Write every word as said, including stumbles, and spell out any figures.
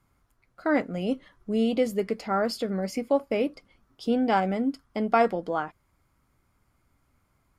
Currently, Weed is the guitarist of Mercyful Fate, King Diamond, and Bible Black.